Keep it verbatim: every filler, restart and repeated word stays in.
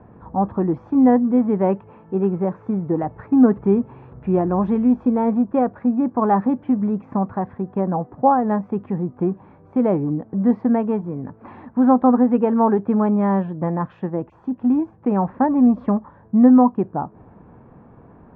entre le synode des évêques et l'exercice de la primauté. Puis à l'Angélus, il a invité à prier pour la République centrafricaine en proie à l'insécurité. C'est la une de ce magazine. Vous entendrez également le témoignage d'un archevêque cycliste et en fin d'émission, ne manquez pas